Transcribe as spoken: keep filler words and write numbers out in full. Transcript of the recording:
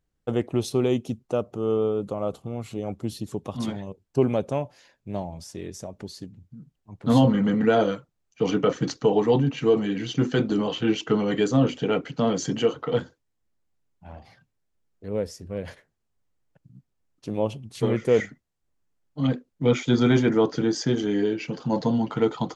avec le soleil qui te tape euh, dans la tronche et en plus il faut partir Ouais. euh, tôt le matin. Non, c'est c'est impossible. Non, non, Impossible. mais même là, euh, genre, j'ai pas fait de sport aujourd'hui, tu vois, mais juste le fait de marcher jusqu'au magasin, j'étais là, putain, c'est dur, quoi. Ouais. Et ouais, c'est vrai. Tu manges, tu Bah, m'étonnes. je... Ouais, bah, je suis désolé, je vais devoir te laisser, j'ai... je suis en train d'entendre mon coloc rentrer.